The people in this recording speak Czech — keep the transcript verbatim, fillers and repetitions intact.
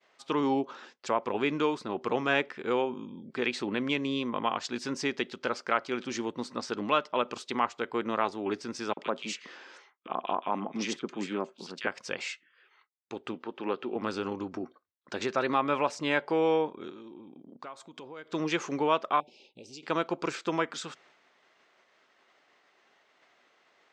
nástrojů, třeba pro Windows nebo pro Mac, jo, který jsou neměnný, máš licenci, teď to teda zkrátili tu životnost na sedm let, ale prostě máš to jako jednorázovou licenci, zaplatíš a, a, a můžeš to používat v podstatě jak chceš po, tu, po tuhletu omezenou dobu. Takže tady máme vlastně jako ukázku toho, jak to může fungovat a já si říkám, jako proč v tom Microsoft